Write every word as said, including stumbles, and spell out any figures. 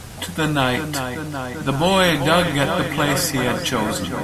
to the night, the boy dug at the place he had chosen.